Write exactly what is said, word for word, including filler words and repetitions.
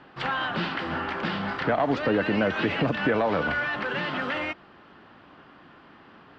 Ja avustajakin näytti lattialla olevan.